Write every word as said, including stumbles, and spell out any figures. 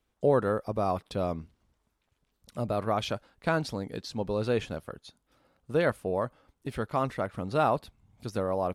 order about um, about Russia canceling its mobilization efforts. Therefore, if your contract runs out, because there are a lot of